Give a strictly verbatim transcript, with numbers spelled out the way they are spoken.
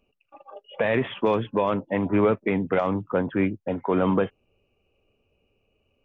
Paris was born and grew up in Brown County and Columbus.